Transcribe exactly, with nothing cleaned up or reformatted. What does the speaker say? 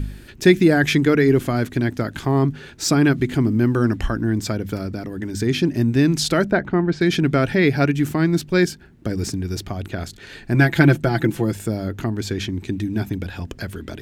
Take the action. Go to eight oh five connect dot com, sign up, become a member and a partner inside of uh, that organization, and then start that conversation about, hey, how did you find this place? By listening to this podcast. And that kind of back and forth uh, conversation can do nothing but help everybody.